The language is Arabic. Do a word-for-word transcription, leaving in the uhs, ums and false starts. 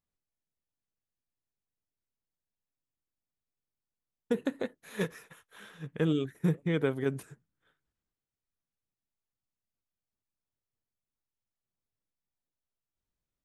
ايه ال- إيه ده بجد؟